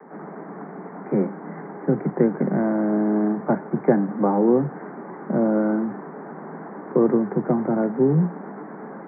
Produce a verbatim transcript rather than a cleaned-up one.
Okey, so kita uh, pastikan bahawa uh, forum tukang taragu